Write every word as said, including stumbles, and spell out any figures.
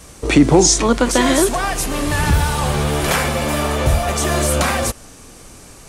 People. Slip of the hand?